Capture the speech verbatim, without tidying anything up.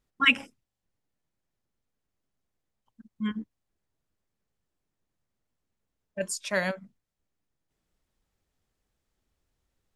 Like, mhm, that's true.